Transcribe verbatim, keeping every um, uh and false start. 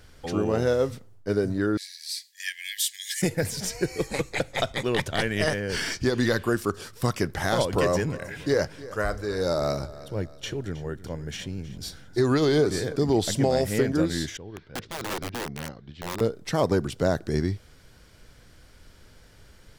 room oh. I have, and then yours. Hands too. Little tiny hands. Yeah, but you got great for fucking pass, oh, it bro. Gets in there. Yeah, yeah. Grab the. Uh, That's why children worked on machines. It really is. Yeah. The little I small fingers under your shoulder pad. That's probably what they're doing now. Did you know that? Child labor's back, baby.